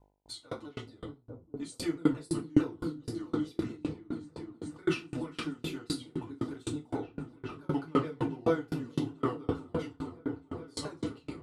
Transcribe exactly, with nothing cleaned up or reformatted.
Из тех материалов, сделанных лишь большей частью тростников, обыкновенно бывают в городах. Садики